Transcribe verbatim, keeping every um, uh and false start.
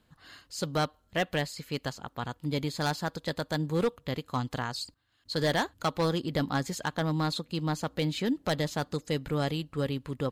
sebab represivitas aparat menjadi salah satu catatan buruk dari Kontras. Saudara, Kapolri Idham Aziz akan memasuki masa pensiun pada satu Februari dua ribu dua puluh